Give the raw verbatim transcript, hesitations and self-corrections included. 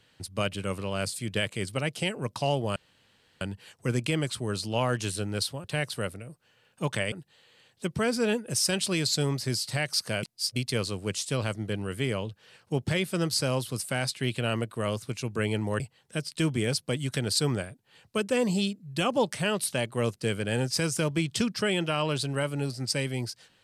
budget over the last few decades, but I can't recall one where the gimmicks were as large as in this one. Tax revenue. Okay. The president essentially assumes his tax cuts, details of which still haven't been revealed, will pay for themselves with faster economic growth, which will bring in more. That's dubious, but you can assume that. But then he double counts that growth dividend and says there'll be two trillion dollars in revenues and savings